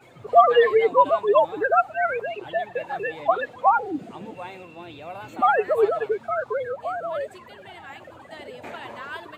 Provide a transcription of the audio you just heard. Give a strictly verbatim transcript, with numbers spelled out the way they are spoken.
அம்முக்கு வாங்கி கொடுப்போம். எவ்வளோ தான் சாப்பிடுவோம். சிக்கன் பிரியாணி வாங்கி கொடுத்தாரு. எப்போ நாலு